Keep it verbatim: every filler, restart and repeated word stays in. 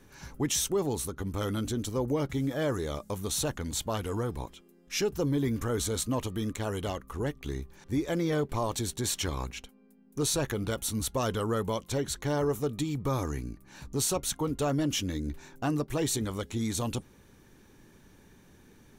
which swivels the component into the working area of the second spider robot. Should the milling process not have been carried out correctly, the N E O part is discharged. The second Epson spider robot takes care of the deburring, the subsequent dimensioning, and the placing of the keys onto